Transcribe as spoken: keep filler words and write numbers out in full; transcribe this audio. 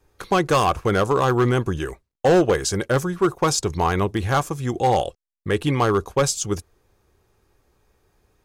My God, whenever I remember you, always in every request of mine on behalf of you all, making my requests with